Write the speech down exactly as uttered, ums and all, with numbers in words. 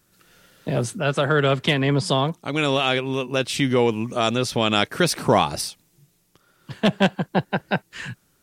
Yeah, that's I heard of. Can't name a song. I'm going to uh, let you go on this one. Uh, Crisscross.